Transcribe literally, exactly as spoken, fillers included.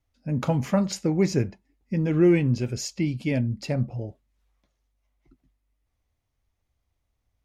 and confronts the wizard in the ruins of a Stygian temple.